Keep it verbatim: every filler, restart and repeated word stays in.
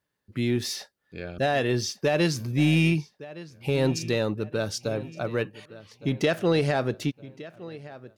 abuse. Yeah, that is that is the that is hands down the best I've I've read. You definitely have a teacher. You definitely have a